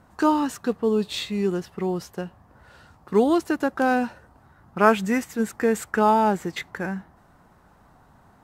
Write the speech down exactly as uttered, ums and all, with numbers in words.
сказка получилась просто. Просто такая рождественская сказочка.